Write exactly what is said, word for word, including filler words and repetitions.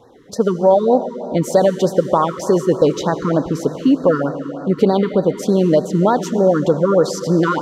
to the role, instead of just the boxes that they check on a piece of paper, you can end up with a team that's much more diverse to not